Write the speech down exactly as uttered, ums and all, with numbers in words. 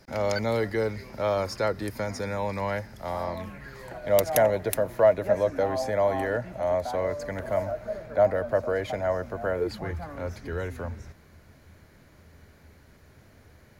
Uh, another good uh, stout defense in Illinois. Um, you know, it's kind of a different front, different look that we've seen all year. Uh, so it's going to come down to our preparation, how we prepare this week uh, to get ready for them.